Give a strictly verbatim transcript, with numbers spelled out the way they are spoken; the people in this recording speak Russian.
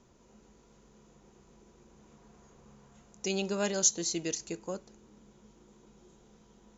ты не говорил что сибирский кот